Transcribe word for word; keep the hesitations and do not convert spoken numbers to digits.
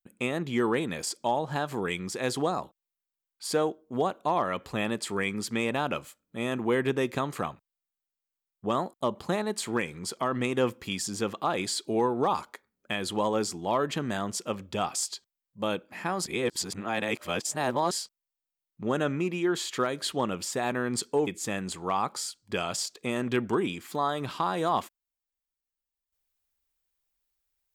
and Uranus all have rings as well. So, what are a planet's rings made out of, and where do they come from? Well, a planet's rings are made of pieces of ice or rock, as well as large amounts of dust. But how's it? When a meteor strikes one of Saturn's orbits, it sends rocks, dust, and debris flying high off.